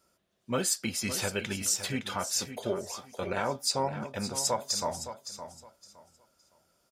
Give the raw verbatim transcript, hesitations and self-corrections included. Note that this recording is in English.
Most species have at least two types of call, the loud song and the soft song.